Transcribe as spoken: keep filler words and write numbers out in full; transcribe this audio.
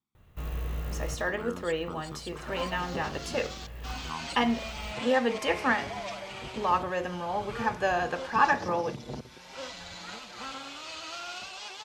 So I started with three, one, two, three, and now I'm down to two. And we have a different logarithm rule. We have the, the product rule, which